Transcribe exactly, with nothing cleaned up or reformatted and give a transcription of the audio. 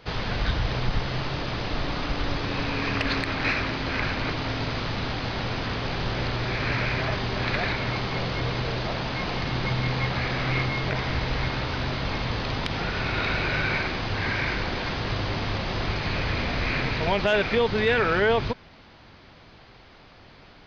One side of the field to the other, real quick.